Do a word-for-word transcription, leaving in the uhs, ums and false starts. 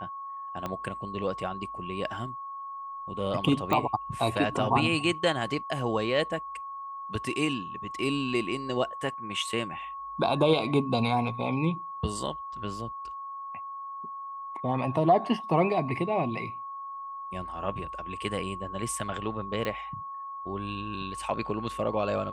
انا ممكن اكون دلوقتي عندي الكليه اهم، وده امر اكيد طبعا. طبيعي. اكيد طبعا. فطبيعي جدا هتبقى هواياتك بتقل بتقل لان وقتك مش سامح. بقى ضيق جدا يعني، فاهمني؟ بالظبط بالظبط. فاهم. انت لعبت شطرنج قبل كده ولا ايه؟ يا نهار ابيض، قبل كده ايه؟ ده انا لسه مغلوب امبارح، واصحابي كلهم اتفرجوا عليا وانا